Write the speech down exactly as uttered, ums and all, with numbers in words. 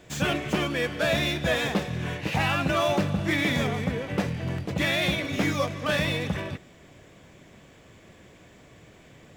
Listen to me, baby, have no fear. The game you are playing